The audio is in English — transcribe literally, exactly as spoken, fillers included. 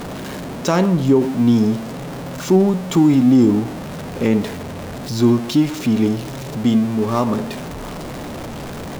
Tan Yeok Nee, Foo Tui Liew, and Zulkifli bin Mohamed.